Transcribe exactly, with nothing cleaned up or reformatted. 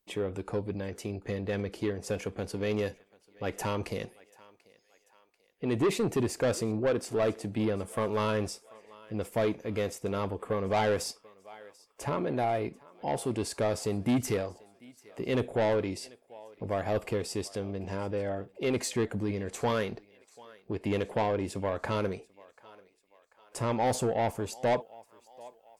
of the COVID nineteen pandemic here in central Pennsylvania like Tom can. In addition to discussing what it's like to be on the front lines in the fight against the novel coronavirus, Tom and I also discuss in detail the inequalities of our healthcare system and how they are inextricably intertwined with the inequalities of our economy. Tom also offers thought